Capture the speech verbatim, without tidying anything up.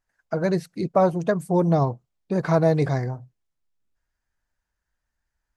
अगर इसके पास उस टाइम फोन ना हो तो ये खाना ही नहीं खाएगा।